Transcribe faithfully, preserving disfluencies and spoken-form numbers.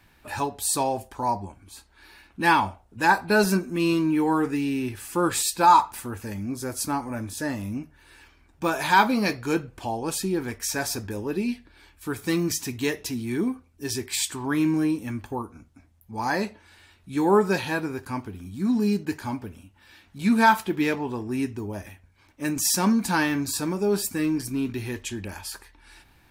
help solve problems. Now, that doesn't mean you're the first stop for things. That's not what I'm saying. But having a good policy of accessibility for things to get to you is extremely important. Why? You're the head of the company. You lead the company. You have to be able to lead the way. And sometimes some of those things need to hit your desk.